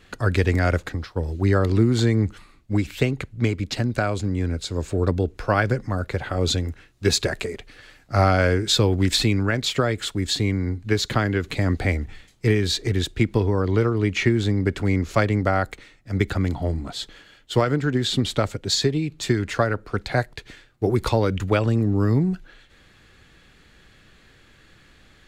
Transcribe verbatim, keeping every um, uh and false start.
are getting out of control. We are losing, we think, maybe ten thousand units of affordable private market housing this decade. Uh, so we've seen rent strikes. We've seen this kind of campaign. It is, it is people who are literally choosing between fighting back and becoming homeless. So I've introduced some stuff at the city to try to protect what we call a dwelling room.